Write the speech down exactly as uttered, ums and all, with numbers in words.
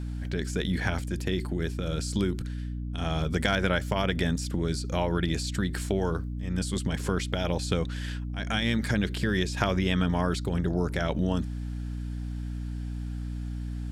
tactics that you have to take with uh, Sloop. Uh, the guy that I fought against was already a streak four, and this was my first battle, so I, I am kind of curious how the M M R is going to work out once